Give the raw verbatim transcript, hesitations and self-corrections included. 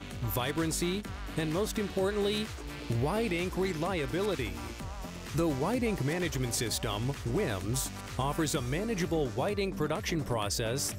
vibrancy, and most importantly, White Ink reliability. The White Ink Management System, W I M S, offers a manageable white ink production process